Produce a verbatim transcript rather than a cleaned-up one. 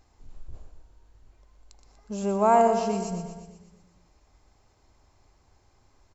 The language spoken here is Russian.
живая жизнь